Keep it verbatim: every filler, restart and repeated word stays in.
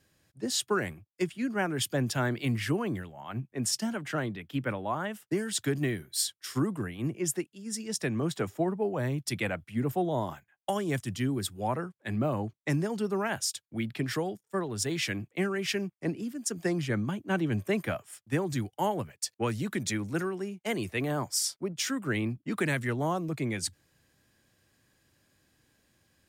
This spring, if you'd rather spend time enjoying your lawn instead of trying to keep it alive, there's good news. TruGreen is the easiest and most affordable way to get a beautiful lawn. All you have to do is water and mow, and they'll do the rest. Weed control, fertilization, aeration, and even some things you might not even think of. They'll do all of it, while you can do literally anything else. With TruGreen, you can have your lawn looking as